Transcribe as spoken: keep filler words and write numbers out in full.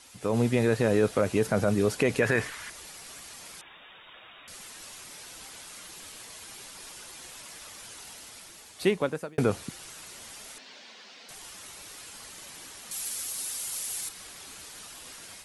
Todo muy bien, gracias a Dios, por aquí descansando. ¿Y vos qué? ¿Qué haces? Sí, ¿cuál te estás viendo?